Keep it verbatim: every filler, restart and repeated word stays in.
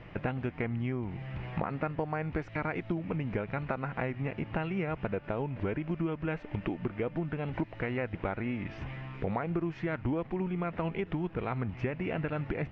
Datang ke Camp Nou, mantan pemain Pescara itu meninggalkan tanah airnya Italia pada tahun dua ribu dua belas untuk bergabung dengan klub kaya di Paris. Pemain berusia dua puluh lima tahun itu telah menjadi andalan P S